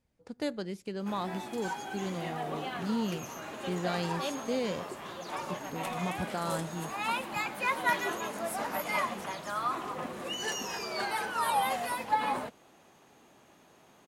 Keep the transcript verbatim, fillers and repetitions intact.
例えばですけど、まあ、服を作るのにデザインして、えっとまあ、パターン引いて。